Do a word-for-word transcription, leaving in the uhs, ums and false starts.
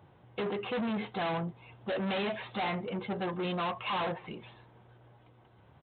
is a kidney stone that may extend into the renal calyces.